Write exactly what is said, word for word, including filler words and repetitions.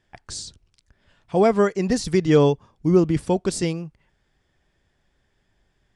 X. However, in this video, we will be focusing